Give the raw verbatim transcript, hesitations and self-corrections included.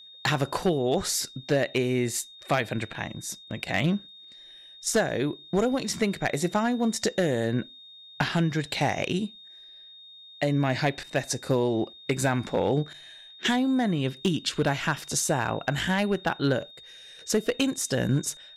have a course that is five hundred pounds, okay? So what I want you to think about is if I wanted to earn one hundred K in my hypothetical example, how many of each would I have to sell and how would that look? So for instance,